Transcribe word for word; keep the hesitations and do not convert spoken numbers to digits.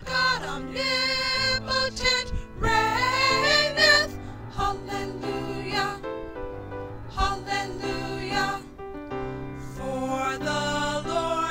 God omnipotent reigneth. Hallelujah, hallelujah. For the